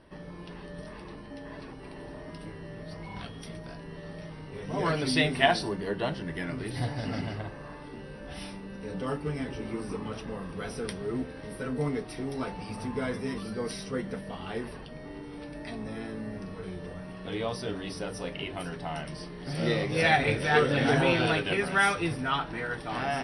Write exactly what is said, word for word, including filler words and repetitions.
Well, we're in the same castle or dungeon again, at least. Yeah, Darkwing actually uses a much more aggressive route. Instead of going to two like these two guys did, he goes straight to five. And then, what are you doing? But he also resets like eight hundred times. So yeah, exactly. Yeah, exactly. I mean, like, his route is not marathon.